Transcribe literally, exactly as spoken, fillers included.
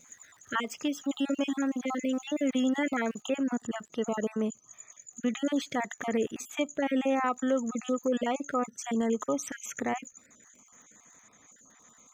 आज के इस वीडियो में हम जानेंगे रीना नाम के मतलब के बारे में। वीडियो स्टार्ट करें इससे पहले आप लोग वीडियो को लाइक और चैनल को सब्सक्राइब